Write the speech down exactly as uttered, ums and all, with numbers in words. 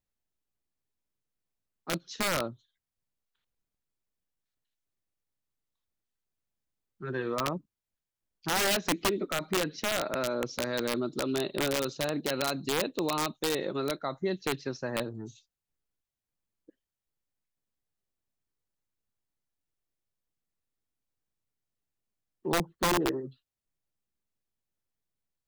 अच्छा। अरे वाह। हाँ यार, सिक्किम तो काफी अच्छा अ, शहर है। मतलब मैं अ, शहर क्या, राज्य है, तो वहाँ पे मतलब काफी अच्छे अच्छे शहर हैं। ओके।